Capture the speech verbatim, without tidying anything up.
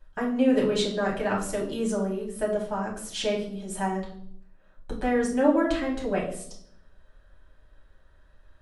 "I knew that we should not get off so easily," said the fox, shaking his head. "But there is no more time to waste.